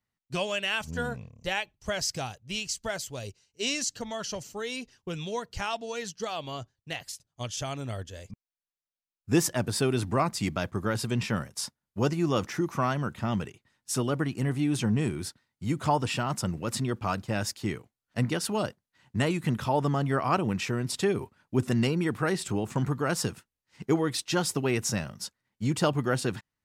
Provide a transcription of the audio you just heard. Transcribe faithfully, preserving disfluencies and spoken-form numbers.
Going after mm. Dak Prescott, the Expressway, is commercial-free with more Cowboys drama next on Sean and R J. This episode is brought to you by Progressive Insurance. Whether you love true crime or comedy, celebrity interviews or news, you call the shots on what's in your podcast queue. And guess what? Now you can call them on your auto insurance too with the Name Your Price tool from Progressive. It works just the way it sounds. You tell Progressive